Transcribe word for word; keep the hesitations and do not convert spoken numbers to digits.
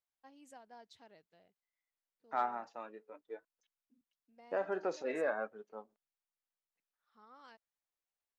ही ज्यादा अच्छा रहता है। हाँ हाँ, तो समझ गया समझ गया। यार मैं फिर तो तो सही है वैसे, यार, फिर तो। हाँ